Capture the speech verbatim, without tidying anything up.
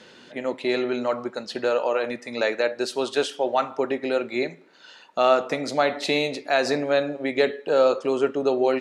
you know, K L will not be considered or anything like that. This was just for one particular game. Uh, things might change as in when we get uh, closer to the World